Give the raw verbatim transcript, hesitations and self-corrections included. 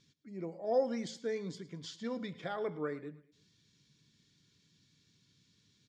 you know, all these things that can still be calibrated.